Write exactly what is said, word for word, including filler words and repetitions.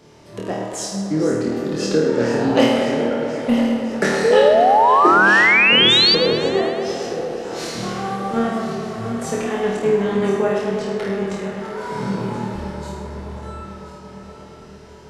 That's... You are deeply disturbed by having no hair. Well, that's the kind of thing that only boyfriends are privy to.